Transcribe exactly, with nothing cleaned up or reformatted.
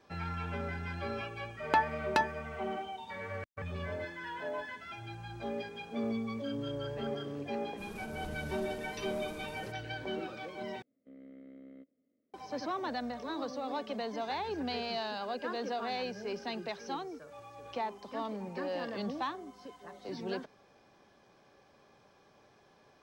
Ce soir, Mme Bertrand reçoit Roch et Belles Oreilles, mais euh, Roch et Belles Oreilles, c'est cinq personnes, quatre hommes, de, une femme. Et je voulais